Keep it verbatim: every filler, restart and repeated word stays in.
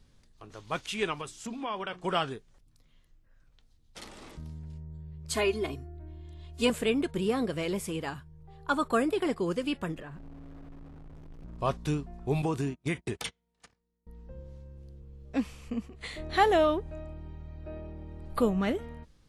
அந்த பக்ஷியை நம்ம சும்மா விடக்கூடாது. சைல்ட் லைன் என் ஃப்ரெண்டு பிரியா அங்க வேலை செய்யறா. அவ குழந்தைகளுக்கு உதவி பண்றா. பத்து ஒன்பது எட்டு. ஹலோ கோமல்,